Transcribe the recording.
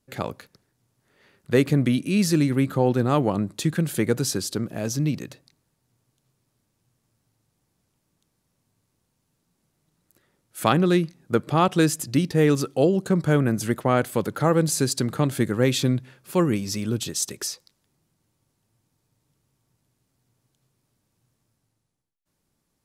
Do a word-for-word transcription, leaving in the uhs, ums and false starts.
calc. They can be easily recalled in R one to configure the system as needed. Finally, the part list details all components required for the current system configuration for easy logistics.